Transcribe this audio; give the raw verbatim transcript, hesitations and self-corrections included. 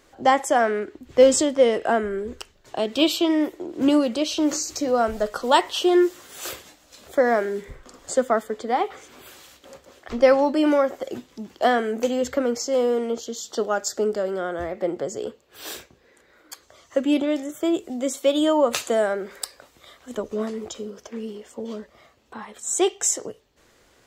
that's um those are the um addition new additions to um the collection for um so far for today. There will be more th um videos coming soon. It's just a lot's been going on, and I've been busy. Hope you enjoyed this video, this video of the um, of the one, two, three, four, five, six. Wait.